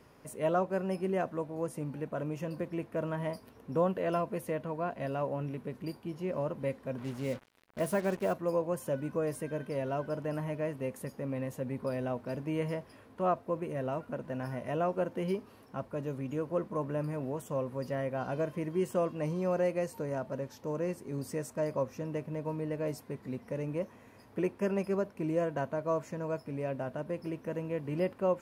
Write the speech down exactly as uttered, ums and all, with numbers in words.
इस अलाउ करने के लिए आप लोगों को सिंपली परमिशन पे क्लिक करना है। डोंट अलाउ पे सेट होगा, अलाउ ओनली पे क्लिक कीजिए और बैक कर दीजिए। ऐसा करके आप लोगों को सभी को ऐसे करके अलाउ कर देना है गाइस। देख सकते हैं मैंने सभी को अलाउ कर दिए है, तो आपको भी अलाउ कर देना है। अलाउ करते ही आपका जो वीडियो कॉल प्रॉब्लम है वो सॉल्व हो जाएगा। अगर फिर भी सॉल्व नहीं हो रहा है गाइस, तो यहाँ पर एक स्टोरेज यूसेज का एक ऑप्शन देखने को मिलेगा, इस पर क्लिक करेंगे। क्लिक करने के बाद क्लियर डाटा का ऑप्शन होगा, क्लियर डाटा पे क्लिक करेंगे। डिलीट का